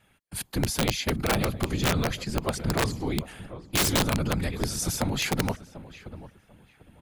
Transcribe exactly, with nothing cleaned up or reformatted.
w tym sensie branie odpowiedzialności za własny rozwój jest związane dla mnie jakby z samą świadomością.